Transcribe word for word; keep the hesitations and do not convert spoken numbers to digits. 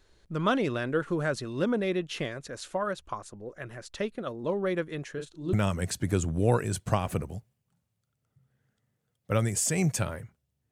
The moneylender who has eliminated chance as far as possible and has taken a low rate of interest. Economics, because war is profitable. But on the same time,